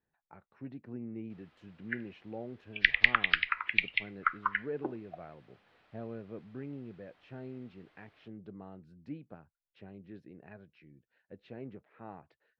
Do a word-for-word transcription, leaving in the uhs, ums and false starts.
are critically needed to diminish long-term harm to the planet is readily available. However, bringing about change in action demands deeper changes in attitude, a change of heart,